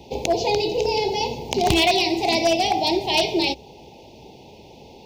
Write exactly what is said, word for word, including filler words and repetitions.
Question लिखेंगे यहाँ पे, फिर हमारा ये आंसर आ जाएगा वन फाइव नाइन।